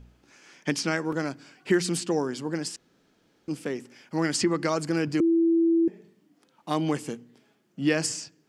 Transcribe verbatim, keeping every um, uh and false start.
And tonight we're going to hear some stories. We're going to see some faith. And we're going to see what God's going to do. I'm with it. Yes,